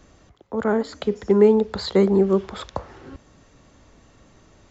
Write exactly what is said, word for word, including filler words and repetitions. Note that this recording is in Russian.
уральские пельмени последний выпуск